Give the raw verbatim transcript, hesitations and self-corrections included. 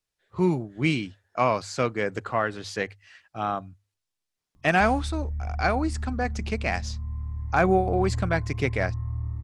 Who we? Oh, so good. The cars are sick. Um, and I also, I always come back to Kick-Ass. I will always come back to Kick-Ass.